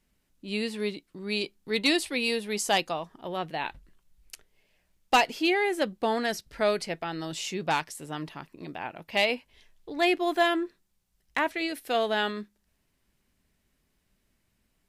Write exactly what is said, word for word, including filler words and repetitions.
Use, re, re, reduce, reuse, recycle. I love that. But here is a bonus pro tip on those shoe boxes I'm talking about, okay? Label them after you fill them.